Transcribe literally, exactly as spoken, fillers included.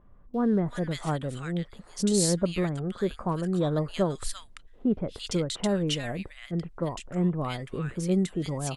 One method of hardening is to smear the blank with common yellow soap. Heat it to a cherry red and drop endwise into linseed oil.